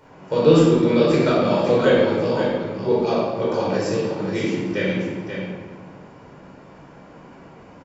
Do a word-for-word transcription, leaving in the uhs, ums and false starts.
For those who do not take up the offer, Grab will not work out a compensation package with them.